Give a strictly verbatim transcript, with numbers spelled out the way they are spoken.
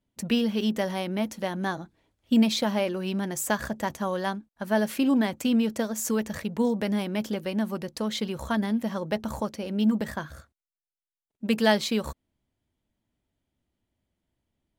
טביל העיד על האמת ואמר, הנה שהאלוהים הנשא חטאת העולם, אבל אפילו מעטים יותר עשו את החיבור בין האמת לבין עבודתו של יוחנן והרבה פחות האמינו בכך. בגלל שיוחנן